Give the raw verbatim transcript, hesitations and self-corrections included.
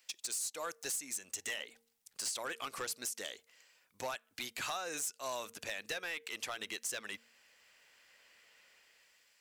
to start the season today, to start it on Christmas Day. But because of the pandemic and trying to get seventy